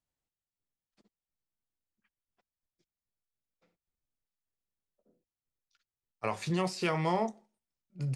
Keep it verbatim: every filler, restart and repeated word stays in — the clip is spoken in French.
Alors financièrement,